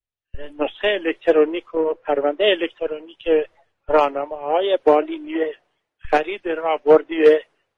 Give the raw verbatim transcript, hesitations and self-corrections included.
نسخه الکترونیک و پرونده الکترونیک راهنماهای بالینی خرید راهبردی